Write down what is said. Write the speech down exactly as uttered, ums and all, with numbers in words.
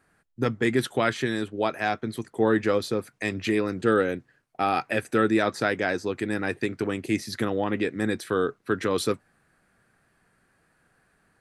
the biggest question is what happens with Corey Joseph and Jalen Duren. Uh, if they're the outside guys looking in, I think Dwayne Casey's going to want to get minutes for, for Joseph.